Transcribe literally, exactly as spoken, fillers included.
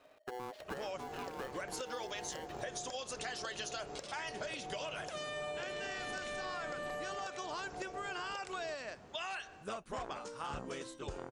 Report. Grabs the drill bits, heads towards the cash register, and he's got it. And there's the siren, your local home timber and hardware. What? The proper hardware store.